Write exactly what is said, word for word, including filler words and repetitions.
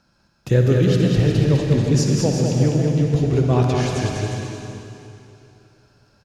Der Bericht enthält jedoch gewisse Formulierungen, die problematisch sind.